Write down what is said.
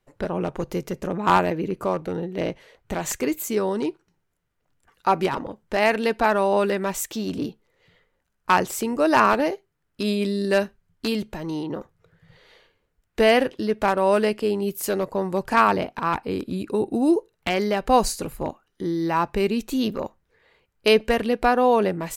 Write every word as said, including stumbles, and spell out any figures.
però la potete trovare, vi ricordo, nelle trascrizioni. Abbiamo per le parole maschili al singolare il, il panino. Per le parole che iniziano con vocale A, E, I, O, U, L apostrofo, l'aperitivo. E per le parole mas-